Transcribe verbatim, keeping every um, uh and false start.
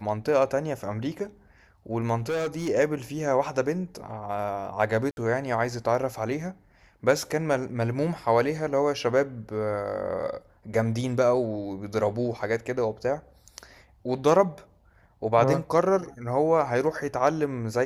منطقة تانية في أمريكا، والمنطقة دي قابل فيها واحدة بنت ع- عجبته يعني وعايز يتعرف عليها، بس كان مل- ملموم حواليها اللي هو شباب آه، جامدين بقى وبيضربوه وحاجات كده وبتاع، واتضرب. وبعدين اه. قرر ان هو هيروح يتعلم زي